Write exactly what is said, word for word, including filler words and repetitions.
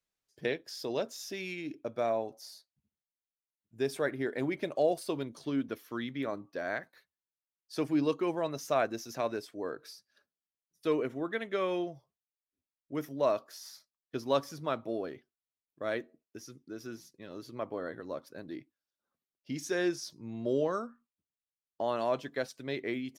picks. So let's see about this right here. And we can also include the freebie on Dak. So if we look over on the side, this is how this works. So if we're going to go with Lux, because Lux is my boy, right? This is, this is, you know, this is my boy right here, Lux, N D. He says more on Audric Estimate, eighty